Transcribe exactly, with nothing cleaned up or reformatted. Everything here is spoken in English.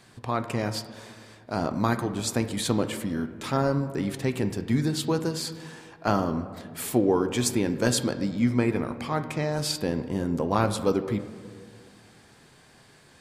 podcast. Uh, Michael, just thank you so much for your time that you've taken to do this with us, um, for just the investment that you've made in our podcast and in the lives of other people.